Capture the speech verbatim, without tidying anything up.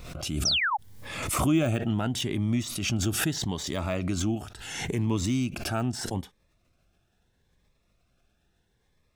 Früher hätten manche im mystischen Sufismus ihr Heil gesucht, in Musik, Tanz und